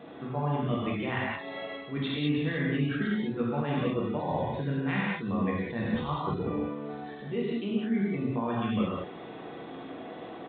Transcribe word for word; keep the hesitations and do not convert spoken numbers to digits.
the volume of the gas, which in turn increases the volume of the ball to the maximum extent possible. This increase in volume of